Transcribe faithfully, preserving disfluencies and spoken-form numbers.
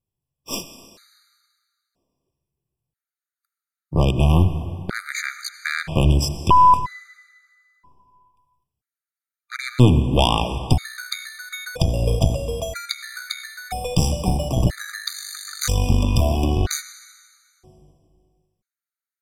Right now, on his dick. And why?